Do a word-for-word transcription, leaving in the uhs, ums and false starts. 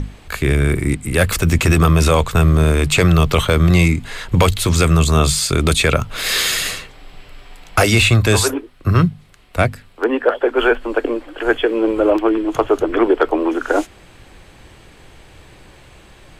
jak wtedy, kiedy mamy za oknem ciemno, trochę mniej bodźców z zewnątrz do nas dociera. A jesień to jest... To wynik... mhm. Tak? Wynika z tego, że jestem takim trochę ciemnym, melancholijnym facetem. Nie lubię taką muzykę.